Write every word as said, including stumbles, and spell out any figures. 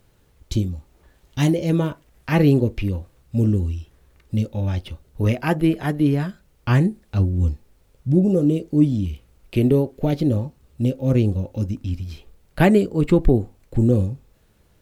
timo. An ema aringo piyo moloi, ne owacho. We adhi adhiya an awuon. Bugno ne oyie kendo kwachno ne oringo odhi ir ji. Kane ochopo kuno,